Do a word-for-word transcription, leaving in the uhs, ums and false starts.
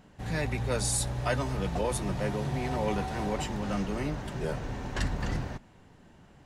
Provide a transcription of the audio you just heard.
Okay, because I don't have a boss on the back of me, you know, all the time watching what I'm doing. Yeah.